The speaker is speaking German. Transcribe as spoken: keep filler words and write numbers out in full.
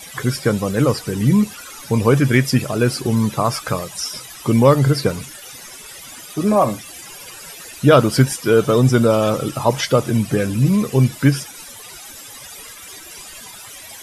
Christian Vanell aus Berlin und heute dreht sich alles um Taskcards. Guten Morgen, Christian. Guten Morgen. Ja, du sitzt äh, bei uns in der Hauptstadt in Berlin und bist